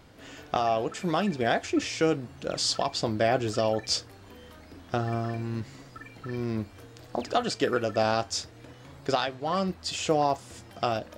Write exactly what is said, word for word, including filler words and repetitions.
Uh, which reminds me, I actually should uh, swap some badges out. Um, hmm, I'll, I'll just get rid of that. Because I want to show off uh,